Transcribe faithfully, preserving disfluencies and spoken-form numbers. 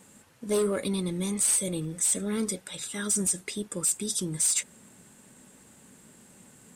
They were in an immense setting, surrounded by thousands of people speaking a strange